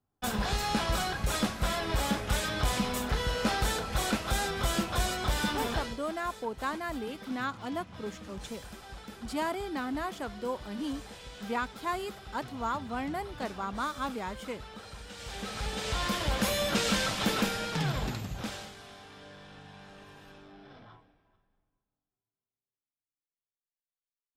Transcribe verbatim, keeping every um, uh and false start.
શબ્દોના પોતાના લેખના અલગ પૃષ્ઠો છે, જ્યારે નાના શબ્દો અહીં વ્યાખ્યાયિત અથવા વર્ણન કરવામાં આવ્યા છે.